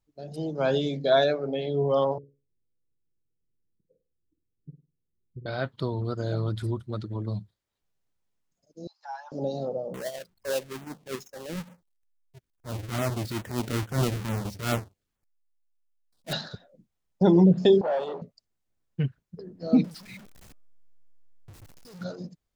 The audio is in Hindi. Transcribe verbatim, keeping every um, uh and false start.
नहीं भाई, गायब नहीं हुआ हूँ। गायब तो हो रहे हो, झूठ मत बोलो। अरे गायब नहीं हो रहा हूँ यार, थोड़ा बिजी था इस समय। अब कहाँ बिजी थे, गर्लफ्रेंड मेरे साथ। नहीं भाई, गर्ल गर्ल